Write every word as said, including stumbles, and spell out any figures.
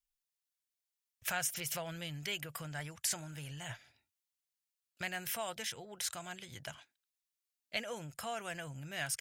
Fast visst var hon myndig och kunde ha gjort som hon ville. Men en faders ord ska man lyda. En ungkar och en ungmö